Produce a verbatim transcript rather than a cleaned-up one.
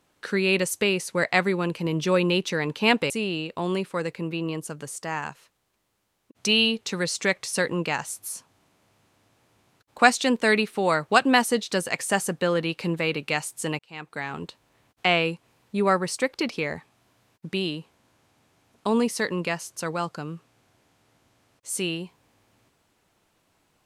Create a space where everyone can enjoy nature and camping. C. Only for the convenience of the staff. D. To restrict certain guests. Question thirty-four. What message does accessibility convey to guests in a campground? A. You are restricted here. B. Only certain guests are welcome. C.